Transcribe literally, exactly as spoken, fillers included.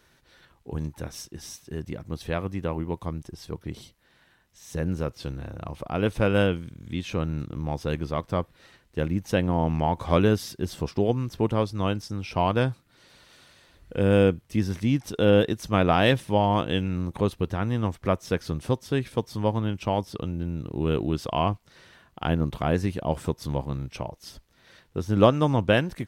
Und das ist, äh, die Atmosphäre, die darüber kommt, ist wirklich sensationell. Auf alle Fälle, wie schon Marcel gesagt hat, der Leadsänger Mark Hollis ist verstorben zwanzig neunzehn, schade. Äh, dieses Lied äh, It's My Life war in Großbritannien auf Platz sechsundvierzig, vierzehn Wochen in den Charts, und in den U S A einunddreißig, auch vierzehn Wochen in den Charts. Das ist eine Londoner Band,